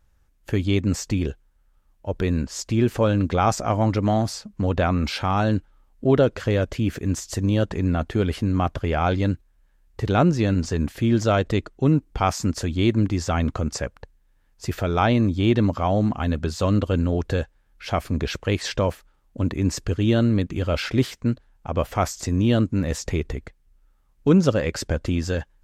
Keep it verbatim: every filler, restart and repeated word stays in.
Für jeden Stil. Ob in stilvollen Glasarrangements, modernen Schalen oder kreativ inszeniert in natürlichen Materialien, Tillansien sind vielseitig und passen zu jedem Designkonzept. Sie verleihen jedem Raum eine besondere Note, schaffen Gesprächsstoff und inspirieren mit ihrer schlichten, aber faszinierenden Ästhetik. Unsere Expertise